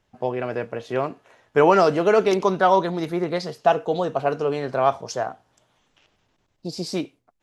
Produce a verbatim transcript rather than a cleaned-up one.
tampoco quiero meter presión. Pero bueno, yo creo que he encontrado algo que es muy difícil, que es estar cómodo y pasártelo bien en el trabajo. O sea, sí, sí, sí.